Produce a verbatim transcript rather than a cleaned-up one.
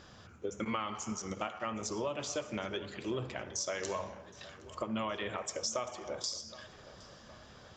There's the mountains in the background. There's a lot of stuff now that you could look at and say, well, I've got no idea how to get started with this.